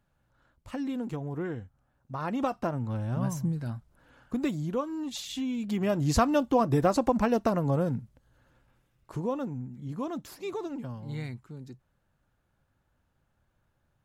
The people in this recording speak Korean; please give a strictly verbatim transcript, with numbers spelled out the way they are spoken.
팔리는 경우를 많이 봤다는 거예요. 맞습니다. 근데 이런 식이면 이, 삼 년 동안 네다섯 번 팔렸다는 거는 그거는 이거는 투기거든요. 예, 그 이제